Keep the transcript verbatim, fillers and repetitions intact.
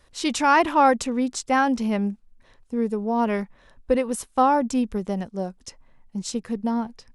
She tried hard to reach down to him through the water, but it was far deeper than it looked, and she could not.